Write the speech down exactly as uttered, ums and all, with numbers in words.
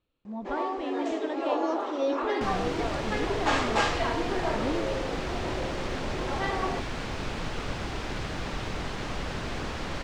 mobile പേയ്മെന്റുകളൊക്കെ